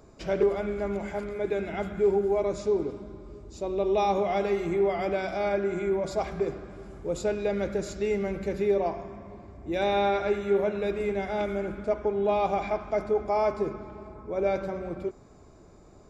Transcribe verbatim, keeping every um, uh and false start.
أشهد أن محمدًا عبده ورسوله صلى الله عليه وعلى آله وصحبه وسلم تسليمًا كثيرًا. يا أيها الذين آمنوا اتقوا الله حق تقاته ولا تموتن